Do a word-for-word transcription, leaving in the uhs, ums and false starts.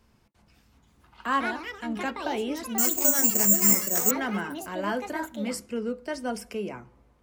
Ara, en cap país no es poden transmetre d'una mà a l'altra més productes dels que hi ha.